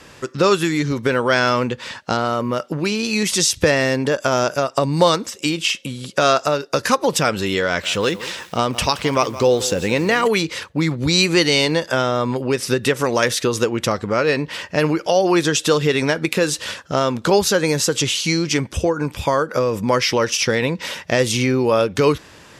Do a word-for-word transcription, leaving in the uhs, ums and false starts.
For those of you who've been around, um, we used to spend uh, a, a month each, uh, a, a couple times a year actually, um, talking about goal setting. And now we we weave it in um, with the different life skills that we talk about, and and we always are still hitting that because um, goal setting is such a huge, important part of martial arts training as you uh, go